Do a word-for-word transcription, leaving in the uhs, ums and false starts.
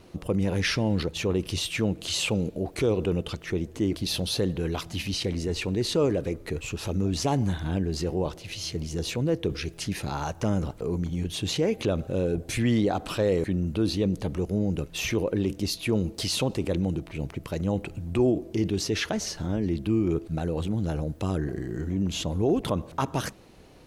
Premier échange sur les questions qui sont au cœur de notre actualité, qui sont celles de l'artificialisation des sols, avec ce fameux Z A N, hein, le zéro artificialisation nette, objectif à atteindre au milieu de ce siècle. Euh, puis après, une deuxième table ronde sur les questions qui sont également de plus en plus prégnantes d'eau et de sécheresse, hein, les deux malheureusement n'allant pas l'une sans l'autre. À partir